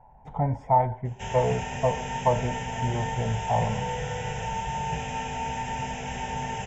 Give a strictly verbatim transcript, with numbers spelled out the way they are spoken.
to coincide with those for the European Parliament.